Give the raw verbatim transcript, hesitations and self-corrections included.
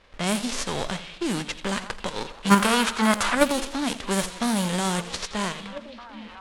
There he saw a huge black bull engaged in a terrible fight with a fine large stag.